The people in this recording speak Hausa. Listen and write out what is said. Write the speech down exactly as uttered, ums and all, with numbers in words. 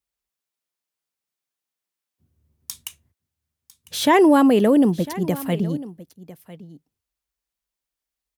Shanuwa mai launin baƙi da fari.